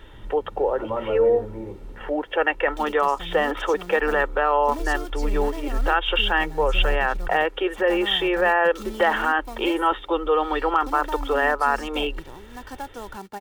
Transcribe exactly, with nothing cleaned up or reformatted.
Koalíció. Furcsa nekem, hogy a SZENSZ hogy kerül ebbe a nem túl jó hírű társaságba a saját elképzelésével, de hát én azt gondolom, hogy román pártoktól elvárni még